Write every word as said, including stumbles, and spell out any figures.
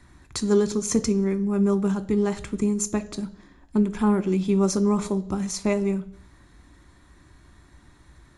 to the little sitting room where Milburgh had been left with the inspector, and apparently he was unruffled by his failure.